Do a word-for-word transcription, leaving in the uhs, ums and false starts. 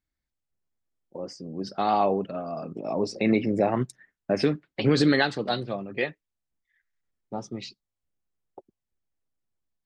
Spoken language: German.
aus den U S A oder aus ähnlichen Sachen. Weißt du? Ich muss ihn mir ganz kurz anschauen, okay? Lass mich